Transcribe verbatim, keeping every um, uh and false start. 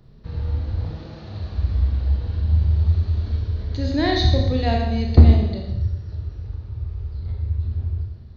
ты знаешь популярные тренды